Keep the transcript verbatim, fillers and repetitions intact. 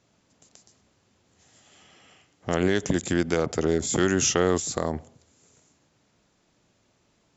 олег ликвидатор я все решаю сам